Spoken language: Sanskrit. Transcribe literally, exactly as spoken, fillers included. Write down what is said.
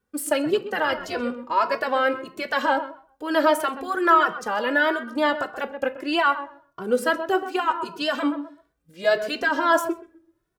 संयुक्तराज्यम् आगतवान् इत्यतः पुनः सम्पूर्णा चालनानुज्ञापत्रप्रक्रिया अनुसर्तव्या इति अहं व्यथितः अस्मि।